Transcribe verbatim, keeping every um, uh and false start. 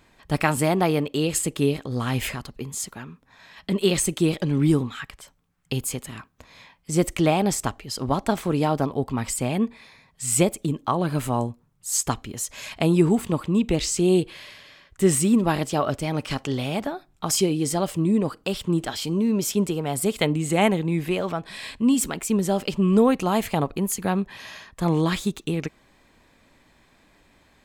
Dat kan zijn dat je een eerste keer live gaat op Instagram. Een eerste keer een reel maakt, et cetera. Zet kleine stapjes. Wat dat voor jou dan ook mag zijn, zet in alle geval stapjes. En je hoeft nog niet per se te zien waar het jou uiteindelijk gaat leiden. Als je jezelf nu nog echt niet, als je nu misschien tegen mij zegt, en die zijn er nu veel van, Nies, maar ik zie mezelf echt nooit live gaan op Instagram, dan lach ik eerlijk.